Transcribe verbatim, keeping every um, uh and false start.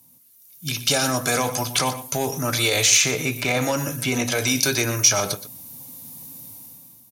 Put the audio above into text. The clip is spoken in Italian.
Il piano però purtroppo non riesce e Gaemon viene tradito e denunciato.